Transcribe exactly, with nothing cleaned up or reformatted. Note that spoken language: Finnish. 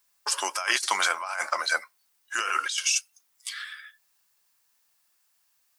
perustuu tämä istumisen vähentämisen hyödyllisyys.